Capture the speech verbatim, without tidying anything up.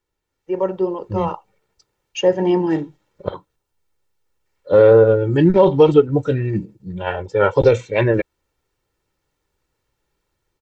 دي برضو مم. نقطة شايفة ان هي مهمة. آه. آه، من النقط برضو اللي ممكن يعني ناخدها في عين